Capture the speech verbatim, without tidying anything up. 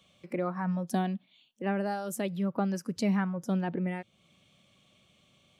creó Hamilton. Y la verdad, o sea, yo cuando escuché Hamilton la primera vez